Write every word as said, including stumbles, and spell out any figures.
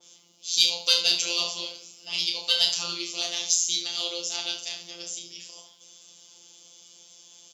He opened the drawer for like he opened the cupboard before and I've seen like all those other things I've never seen before.